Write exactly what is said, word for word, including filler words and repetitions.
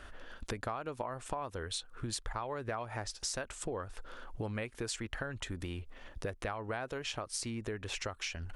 The God of our fathers, whose power thou hast set forth, will make this return to thee, that thou rather shalt see their destruction.